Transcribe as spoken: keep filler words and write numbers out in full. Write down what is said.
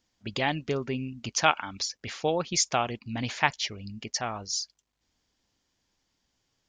began building guitar amps before he started manufacturing guitars.